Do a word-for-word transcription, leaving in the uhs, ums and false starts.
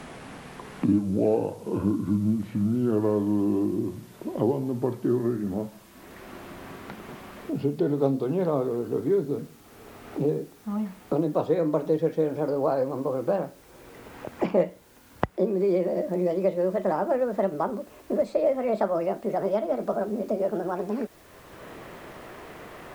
Et moi, je me suis mis à l'âge avant de partir au régiment. C'était le cantonnier, là, le, le vieux. Que... Et oui. On est passé, on partait chercher un sardois avec mon beau-père. Il me dit, il m'a dit, qu'est-ce que vous faites là? Je vais faire un bambou. Je vais essayer de faire les sabots. Puis j'avais dit, il n'y a pas de problème, il était vieux comme moi maintenant.